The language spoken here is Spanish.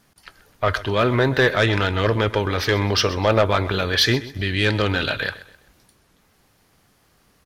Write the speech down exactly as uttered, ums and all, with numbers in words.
Actualmente hay una enorme población musulmana bangladesí viviendo en el área.